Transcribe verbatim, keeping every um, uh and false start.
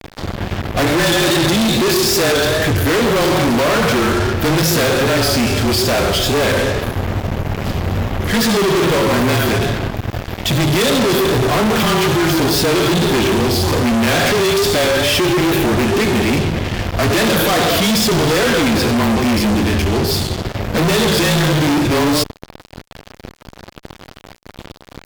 I grant that indeed this set could very well be larger than the set that I seek to establish today. Here's a little bit about my method. To begin with an uncontroversial set of individuals that we naturally expect should be afforded dignity, identify key similarities among these individuals, and then examine those